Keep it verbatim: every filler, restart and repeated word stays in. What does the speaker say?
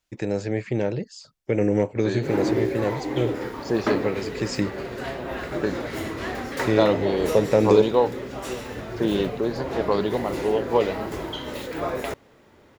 en las semifinales. Bueno, no me acuerdo si fue en las Sí, semifinales, pero sí, me sí, parece que sí. sí. Claro Que que faltando, Rodrigo, sí, tú dices que Rodrigo marcó dos goles, ¿no?